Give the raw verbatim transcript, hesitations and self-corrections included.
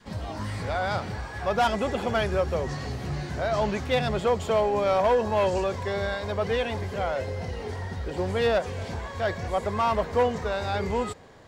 Ja, ja. Maar daarom doet de gemeente dat ook. He, om die kermis ook zo uh, hoog mogelijk uh, in de waardering te krijgen. Dus hoe meer, kijk, wat er maandag komt en, en woensdag.